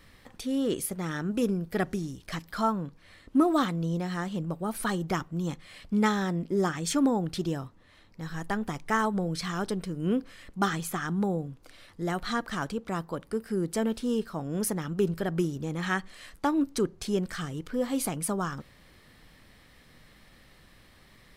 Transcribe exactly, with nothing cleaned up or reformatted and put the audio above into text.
ที่สนามบินกระบี่ขัดข้องเมื่อวานนี้นะคะเห็นบอกว่าไฟดับเนี่ยนานหลายชั่วโมงทีเดียวนะคะตั้งแต่เก้าโมงเช้าจนถึงบ่ายสามโมงแล้วภาพข่าวที่ปรากฏก็คือเจ้าหน้าที่ของสนามบินกระบี่เนี่ยนะคะต้องจุดเทียนไขเพื่อให้แสงสว่าง